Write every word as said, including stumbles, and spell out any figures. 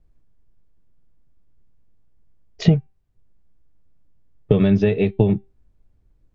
Sim, pelo menos é, é como.